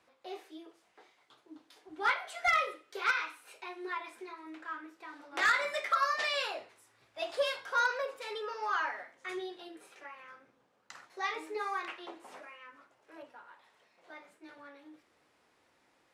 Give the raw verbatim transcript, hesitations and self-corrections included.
If you, why don't you guys guess and let us know in the comments down below? Not in the comments! They can't comment anymore. I mean Instagram. Let us know on Instagram. Oh my god. Let us know on Instagram.